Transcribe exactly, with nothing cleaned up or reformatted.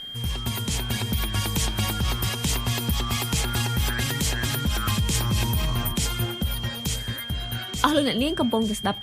អស់លោកអ្នកនាងកំពុងតែស្ដាប់